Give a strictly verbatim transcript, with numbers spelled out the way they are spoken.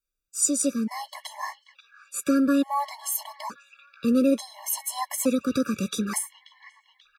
指示がないときは、スタンバイモードにすると、エネルギーを節約することができます。